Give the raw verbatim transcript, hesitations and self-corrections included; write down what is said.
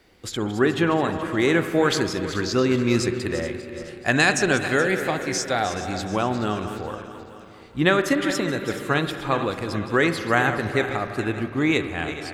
Most original and creative forces in Brazilian music today, and that's in a very funky style that he's well known for. You know, it's interesting that the French public has embraced rap and hip-hop to the degree it has.